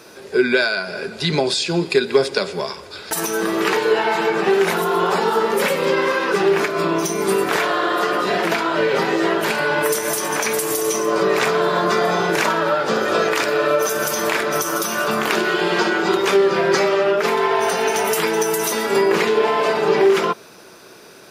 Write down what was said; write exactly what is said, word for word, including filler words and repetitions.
la dimension qu'elles doivent avoir.